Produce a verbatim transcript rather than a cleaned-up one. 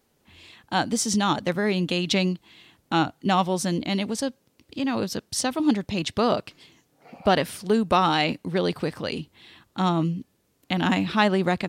Uh, this is not. They're very engaging uh, novels, and, and it was a, you know, it was a several hundred page book, but it flew by really quickly. Um, and I highly recommend